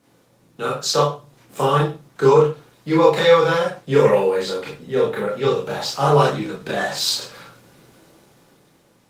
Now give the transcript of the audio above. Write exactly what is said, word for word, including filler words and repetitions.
No, stop. Fine. Good. You okay over there? You're always okay. You're great. You're the best. I like you the best.